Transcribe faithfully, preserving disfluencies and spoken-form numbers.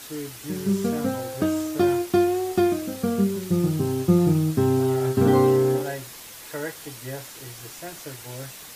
to disassemble this uh, uh, what I corrected, yes, is the sensor board.